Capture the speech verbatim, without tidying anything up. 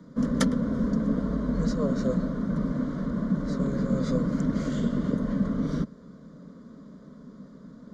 そうそうそうそうそう